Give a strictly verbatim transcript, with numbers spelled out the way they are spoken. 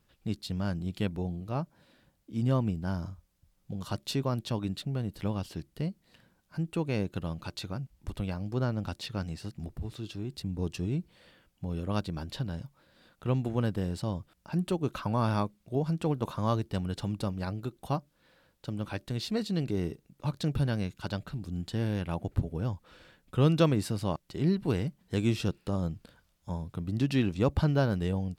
있지만 이게 뭔가 이념이나 뭔가 가치관적인 측면이 들어갔을 때 한쪽의 그런 가치관, 보통 양분하는 가치관이 있어서 뭐 보수주의, 진보주의 뭐 여러 가지 많잖아요. 그런 부분에 대해서 한쪽을 강화하고 한쪽을 또 강화하기 때문에 점점 양극화, 점점 갈등이 심해지는 게 확증 편향의 가장 큰 문제라고 보고요. 그런 점에 있어서 일부에 얘기해 주셨던 어, 그 민주주의를 위협한다는 내용